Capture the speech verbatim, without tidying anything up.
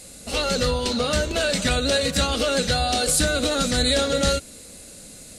حلو منك اللي تاخذ السهم من يمن